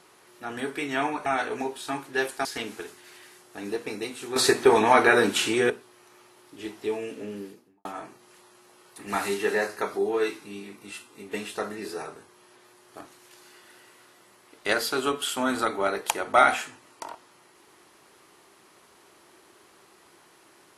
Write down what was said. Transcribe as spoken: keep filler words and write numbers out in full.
Na minha opinião, é uma opção que deve estar sempre. Independente de você ter ou não a garantia de ter um, um, uma, uma rede elétrica boa e, e bem estabilizada. Tá? Essas opções agora aqui abaixo